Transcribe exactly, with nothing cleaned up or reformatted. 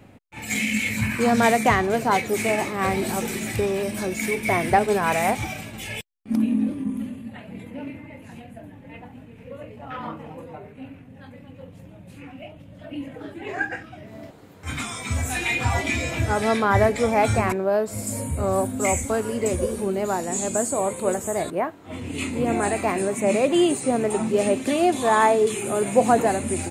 ये हमारा कैनवस आ चुका है एंड अब इस पे हर्षू पैंडा बना रहा है। अब हमारा जो है कैनवस प्रॉपरली रेडी होने वाला है, बस और थोड़ा सा रह गया। ये हमारा कैनवस है रेडी, इसमें हमने लिख दिया है क्रेव राइस और बहुत ज़्यादा प्रिटी।